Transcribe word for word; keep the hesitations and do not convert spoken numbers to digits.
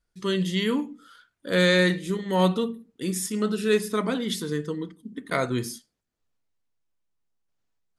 expandiu é, de um modo em cima dos direitos trabalhistas, né? Então, muito complicado isso.